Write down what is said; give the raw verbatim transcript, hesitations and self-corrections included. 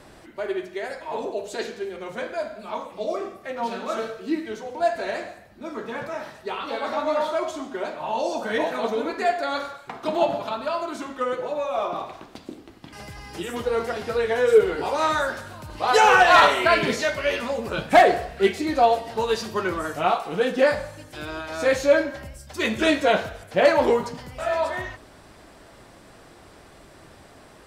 Bij de Witte Kerk, oh. op zesentwintig november. Nou, mooi. En dan moeten ze hier dus op letten, hè? Nummer dertig. Ja, maar ja, we gaan die andere ook zoeken. Oh, oké. Okay. Dat was nummer dertig. Kom op, we gaan die andere zoeken. Hoppa. Hier moet er ook eentje liggen. Maar waar? waar? Ja, hey. Kijk eens, je hebt er één gevonden. Hé, hey, ik zie het al. Wat is het voor nummer? Ja, wat weet je? Uh, zesentwintig. Helemaal goed.